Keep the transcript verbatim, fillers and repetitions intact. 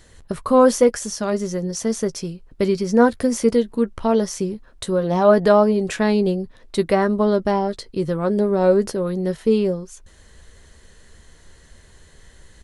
Of course, exercise is a necessity, but it is not considered good policy to allow a dog in training to gambol about either on the roads or in the fields.